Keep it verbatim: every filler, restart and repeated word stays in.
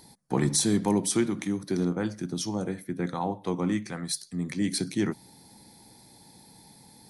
Politsei palub sõidukijuhtidel vältida suverehvidega autoga liiklemist ning liigset kiirust.